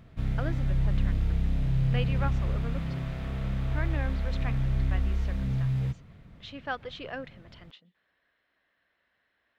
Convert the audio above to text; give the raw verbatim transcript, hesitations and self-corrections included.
Elizabeth had turned from him. Lady Russell overlooked him. Her nerves were strengthened by these circumstances. She felt that she owed him attention.